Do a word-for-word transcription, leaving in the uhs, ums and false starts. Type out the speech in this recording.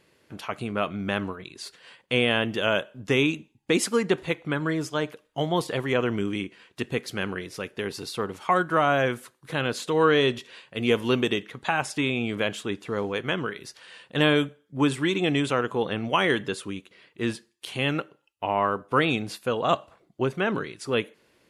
I'm talking about memories. And uh, they basically depict memories like almost every other movie depicts memories. Like there's this sort of hard drive kind of storage, and you have limited capacity, and you eventually throw away memories. And I was reading a news article in Wired this week, is can our brains fill up with memories? Like,